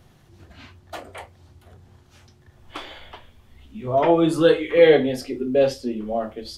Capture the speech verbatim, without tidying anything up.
You always let your arrogance get the best of you, Marcus.